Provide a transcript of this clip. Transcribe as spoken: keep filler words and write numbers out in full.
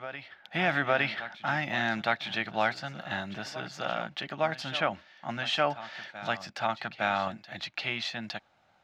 Everybody. Hey everybody, I am Doctor Jacob Larson, and this is uh, Jacob Larson Show. On this show, I'd like to talk about education, technology,